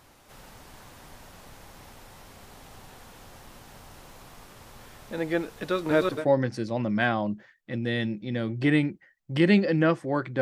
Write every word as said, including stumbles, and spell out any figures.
And again, it doesn't have performances on the mound, and then, you know, getting getting enough work done